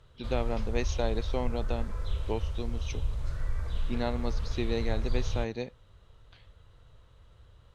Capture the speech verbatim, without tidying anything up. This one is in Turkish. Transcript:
davrandı vesaire. Sonradan dostluğumuz çok inanılmaz bir seviyeye geldi vesaire.